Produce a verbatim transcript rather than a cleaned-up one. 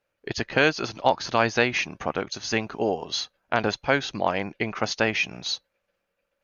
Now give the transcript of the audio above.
It occurs as an oxidization product of zinc ores, and as post-mine incrustations.